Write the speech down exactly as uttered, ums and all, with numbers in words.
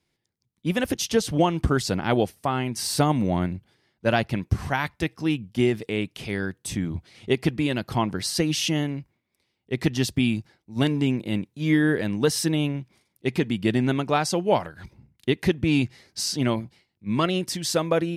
Even if it's just one person, I will find someone that I can practically give a care to. It could be in a conversation. It could just be lending an ear and listening. It could be getting them a glass of water. It could be, you know, money to somebody